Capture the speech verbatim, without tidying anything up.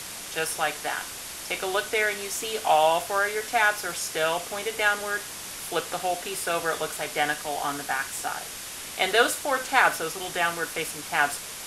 just like that. Take a look there and you see all four of your tabs are still pointed downward. Flip the whole piece over, it looks identical on the back side. And those four tabs, those little downward facing tabs,